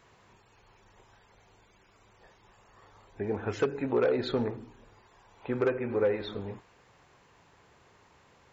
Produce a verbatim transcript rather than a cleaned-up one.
लेकिन हसद की बुराई सुनी, किब्र की बुराई सुनी,